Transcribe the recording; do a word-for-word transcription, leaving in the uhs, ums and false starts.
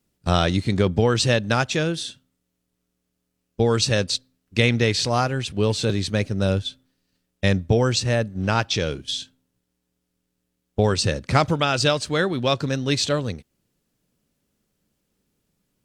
Uh, you can go Boar's Head nachos, Boar's Head game day sliders. Will said he's making those. And Boar's Head nachos. Boar's Head. Compromise elsewhere. We welcome in Lee Sterling.